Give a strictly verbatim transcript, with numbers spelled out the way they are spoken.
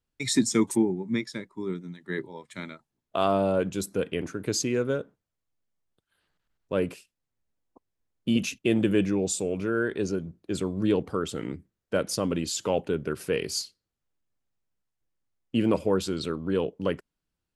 makes it so cool? What makes that cooler than the Great Wall of China? Uh, just the intricacy of it. Like each individual soldier is a is a real person that somebody sculpted their face. Even the horses are real, like